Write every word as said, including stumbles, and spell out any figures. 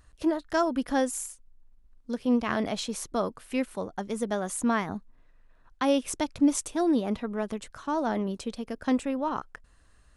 cannot go because," looking down as she spoke, fearful of Isabella's smile, "I expect Miss Tilney and her brother to call on me to take a country walk."